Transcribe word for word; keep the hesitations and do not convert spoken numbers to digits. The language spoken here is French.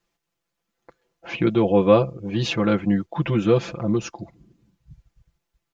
Fiodorova vit sur l'avenue Koutouzoff à Moscou.